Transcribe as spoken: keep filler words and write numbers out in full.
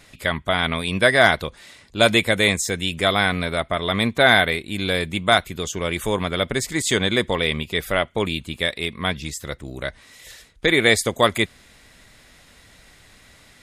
Campano indagato, la decadenza di Galan da parlamentare, il dibattito sulla riforma della prescrizione e le polemiche fra politica e magistratura. Per il resto qualche